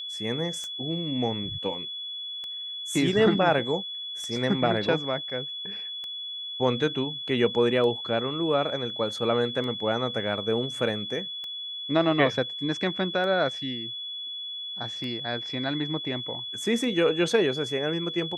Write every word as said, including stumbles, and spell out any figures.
Tienes un montón. Sí, sin son, embargo, sin embargo, muchas vacas. Ponte tú que yo podría buscar un lugar en el cual solamente me puedan atacar de un frente. No, no, no, ¿Qué? O sea, te tienes que enfrentar así, así, al cien al mismo tiempo. Sí, sí, yo, yo sé, yo sé, cien al mismo tiempo,